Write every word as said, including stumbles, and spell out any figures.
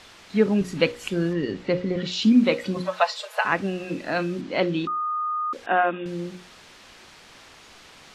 Regierungswechsel, sehr viele Regimewechsel, muss man fast schon sagen, ähm, erlebt. Ähm,